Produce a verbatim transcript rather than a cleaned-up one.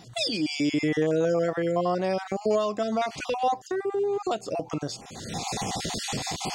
Hello everyone and welcome back to the walkthrough. Let's open this.